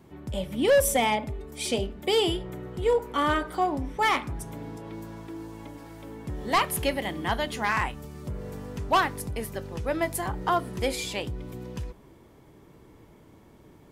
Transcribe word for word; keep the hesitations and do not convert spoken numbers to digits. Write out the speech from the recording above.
If you said shape B, you are correct. Let's give it another try. What is the perimeter of this shape?